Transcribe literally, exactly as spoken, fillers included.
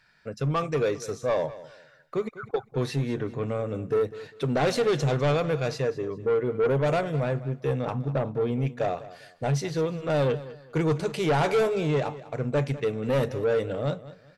전망대가 있어서 거기 꼭 보시기를 권하는데 좀 날씨를 잘 봐가며 가셔야 돼요. 모래, 모래바람이 많이 불 때는 아무것도 안 보이니까 날씨 좋은 날 그리고 특히 야경이 아- 아름답기 때문에 두바이는